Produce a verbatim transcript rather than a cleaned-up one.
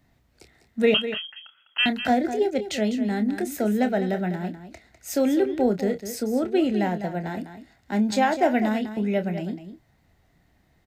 நான் கருதியவற்றை நன்கு சொல்ல வல்லவனாய், சொல்லும் போது சோர்வு இல்லாதவனாய், அஞ்சாதவனாய் உள்ளவனை